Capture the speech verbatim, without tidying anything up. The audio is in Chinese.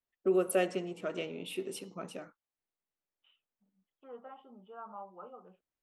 如果在经济条件允许的情况下。是，但是你知道吗？我有的时